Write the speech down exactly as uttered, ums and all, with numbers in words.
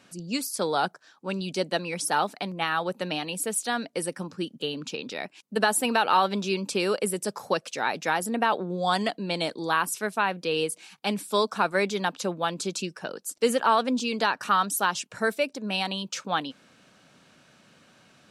used to look when you did them yourself, and now with the Mani system is a complete game changer. The best thing about Olive and June too is it's a quick dry. Dries in about one minute, lasts for five days, and full coverage in up to one to two coats. Visit olive and june dot com slash perfect mani twenty.